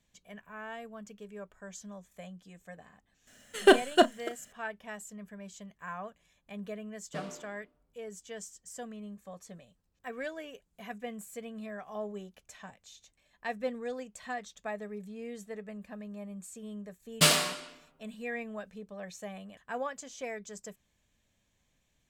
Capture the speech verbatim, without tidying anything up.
And I want to give you a personal thank you for that. Getting this podcast and information out and getting this jumpstart is just so meaningful to me. I really have been sitting here all week touched. I've been really touched by the reviews that have been coming in and seeing the feedback and hearing what people are saying. I want to share just a